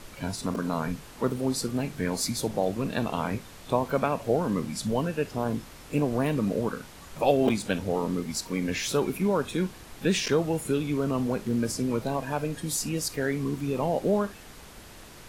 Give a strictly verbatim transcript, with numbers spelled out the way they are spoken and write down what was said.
Cast number nine, where the voice of Night Vale, Cecil Baldwin, and I talk about horror movies one at a time in a random order. I've always been horror movie squeamish, so if you are too, this show will fill you in on what you're missing without having to see a scary movie at all, or